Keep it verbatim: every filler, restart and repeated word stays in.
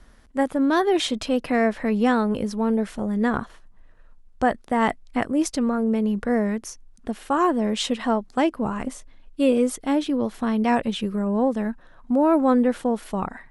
That the mother should take care of her young is wonderful enough, but that, at least among many birds, the father should help likewise is, as you will find out as you grow older, more wonderful far.